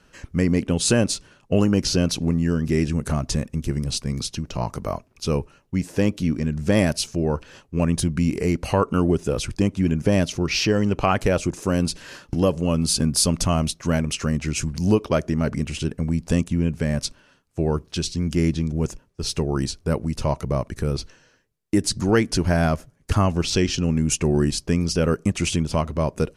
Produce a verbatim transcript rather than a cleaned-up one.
may make no sense, only makes sense when you're engaging with content and giving us things to talk about. So we thank you in advance for wanting to be a partner with us. We thank you in advance for sharing the podcast with friends, loved ones, and sometimes random strangers who look like they might be interested. And we thank you in advance for just engaging with the stories that we talk about, because it's great to have conversational news stories, things that are interesting to talk about that